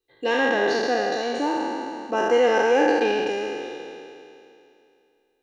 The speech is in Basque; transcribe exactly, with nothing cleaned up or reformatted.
lana eta bizitza eskaintza bateragarriak egiten.